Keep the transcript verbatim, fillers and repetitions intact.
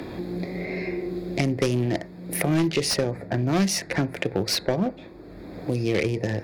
And then find yourself a nice comfortable spot where you're either